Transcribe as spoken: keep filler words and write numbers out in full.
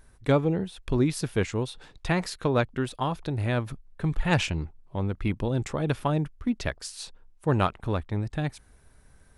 Governors, police officials, tax collectors often have compassion on the people and try to find pretexts for not collecting the tax.